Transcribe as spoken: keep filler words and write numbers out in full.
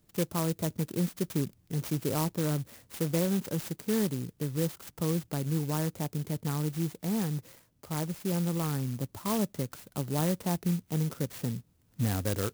to Polytechnic Institute, and she's the author of Surveillance of Security, The Risks Posed by New Wiretapping Technologies, and Privacy on the Line, The Politics of Wiretapping and Encryption. Now, that are